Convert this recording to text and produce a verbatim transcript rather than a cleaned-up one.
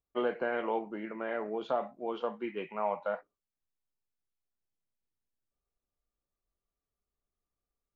लेते हैं लोग भीड़ में, वो सब वो सब भी देखना होता है।